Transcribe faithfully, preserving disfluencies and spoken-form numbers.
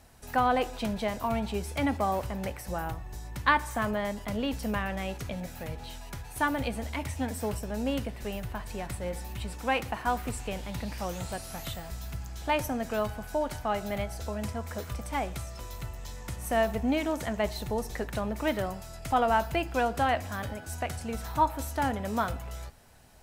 Garlic, ginger and orange juice in a bowl and mix well. Add salmon and leave to marinate in the fridge. Salmon is an excellent source of omega three and fatty acids, which is great for healthy skin and controlling blood pressure. Place on the grill for four to five minutes or until cooked to taste. Serve with noodles and vegetables cooked on the griddle. Follow our Big Grill diet plan and expect to lose half a stone in a month.